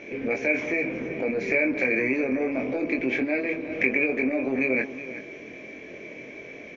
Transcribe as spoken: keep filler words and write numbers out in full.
basarse cuando se han transgredido normas constitucionales, que creo que no ha ocurrido en